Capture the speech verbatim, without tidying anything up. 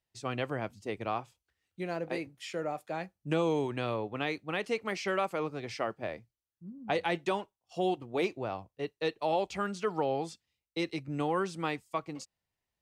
so I never have to take it off. You're not a big I, shirt off guy? No, no. When I when I take my shirt off, I look like a Shar-Pei. Mm. I, I don't hold weight well. It it all turns to rolls. It ignores my fucking